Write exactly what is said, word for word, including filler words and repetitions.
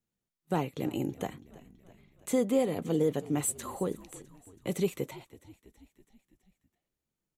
Verkligen inte. Tidigare var livet mest skit. Ett riktigt